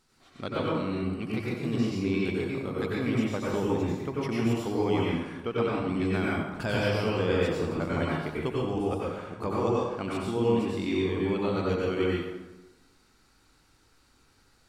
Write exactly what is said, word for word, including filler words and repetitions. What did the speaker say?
Потом, какие на семьи, какие неспособности, кто к чему склонен, кто там, не знаю, хорошо нравится в информатике, кто плохо, у кого там склонности, и его надо готовить